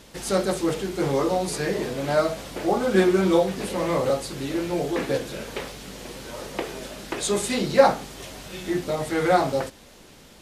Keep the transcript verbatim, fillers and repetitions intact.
Så att jag först inte hör vad hon säger. Men när jag håller luren långt ifrån örat så blir det något bättre. Sofia utanför verandat.